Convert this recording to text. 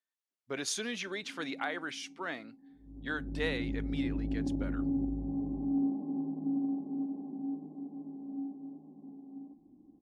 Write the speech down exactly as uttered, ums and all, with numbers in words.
But as soon as you reach for the Irish Spring, your day immediately gets better.